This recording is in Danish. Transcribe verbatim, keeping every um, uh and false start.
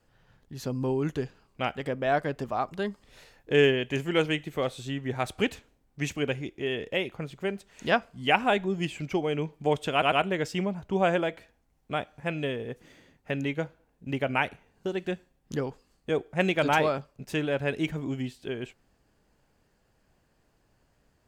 ligesom måle det. Nej. Jeg kan mærke, at det er varmt, ikke? Øh, det er selvfølgelig også vigtigt for os at sige, at vi har sprit. Vi spritter he- øh, af konsekvent. Ja. Jeg har ikke udvist symptomer endnu. Vores tilrettelægger Simon, du har heller ikke. Nej, han, øh, han nikker, nikker nej. Hedder det ikke det? Jo. Jo, han nikker det nej til, at han ikke har udvist øh,